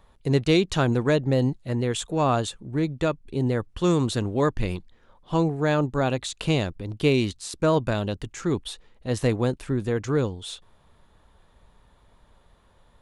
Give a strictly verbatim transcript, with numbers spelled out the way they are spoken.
In the daytime, the red men and their squaws, rigged up in their plumes and war paint, hung round Braddock's camp and gazed spellbound at the troops as they went through their drills.